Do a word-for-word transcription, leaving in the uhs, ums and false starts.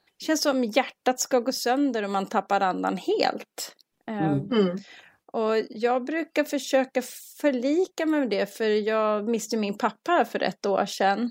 Det känns som hjärtat ska gå sönder och man tappar andan helt. Mm. Mm. Och jag brukar försöka förlika mig med det, för jag miste min pappa för ett år sedan.